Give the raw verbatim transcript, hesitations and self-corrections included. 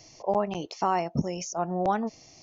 Ornate fireplace on one